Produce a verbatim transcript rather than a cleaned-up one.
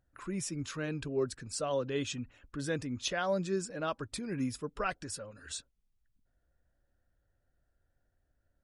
increasing trend towards consolidation, presenting challenges and opportunities for practice owners.